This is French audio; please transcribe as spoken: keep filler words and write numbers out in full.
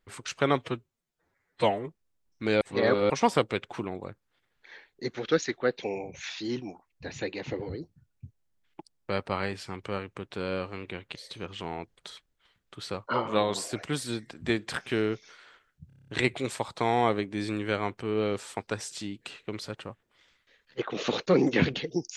Faut que je prenne un peu de temps. Mais Et, euh, euh, franchement, ça peut être cool en vrai. et pour toi, c'est quoi ton film ou ta saga favori? Bah, pareil, c'est un peu Harry Potter, Hunger Games, Divergente, tout ça. Genre, Oh, c'est plus de- des trucs euh, réconfortants avec des univers un peu euh, fantastiques, comme ça, tu vois. réconfortant Hunger Games.